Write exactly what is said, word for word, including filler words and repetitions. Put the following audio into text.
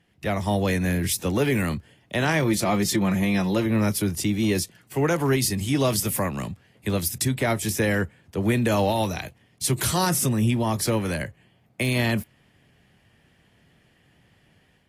down a hallway, and then there's the living room. And I always obviously want to hang out in the living room. That's where the T V is. For whatever reason, he loves the front room. He loves the two couches there, the window, all that. So constantly he walks over there. And